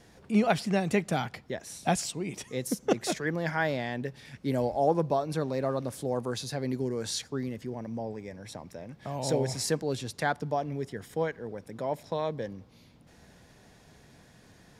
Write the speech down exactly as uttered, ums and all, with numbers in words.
You, I've seen that on TikTok. Yes. That's sweet. It's extremely high-end. You know, all the buttons are laid out on the floor versus having to go to a screen if you want a mulligan or something. Oh. So it's as simple as just tap the button with your foot or with the golf club and